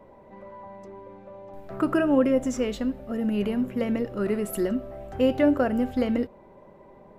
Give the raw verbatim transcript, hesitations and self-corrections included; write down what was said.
cooker മൂടി വെച്ച ശേഷം ഒരു മീഡിയം ഫ്ലെയിമിൽ ഒരു വിസിലും ഏറ്റവും കുറഞ്ഞ ഫ്ലെയിമിൽ